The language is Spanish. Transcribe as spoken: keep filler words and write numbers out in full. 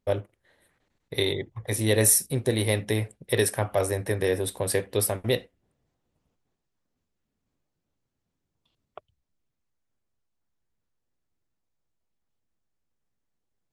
¿vale? Eh, porque si eres inteligente, eres capaz de entender esos conceptos también.